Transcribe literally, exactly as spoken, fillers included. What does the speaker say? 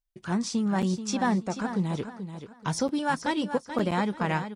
関心は一番高くなる。遊びはかりごっこであるから、